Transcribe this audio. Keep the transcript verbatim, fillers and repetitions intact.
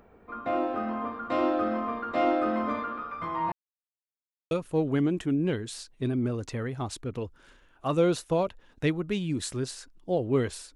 For women to nurse in a military hospital. Others thought they would be useless or worse.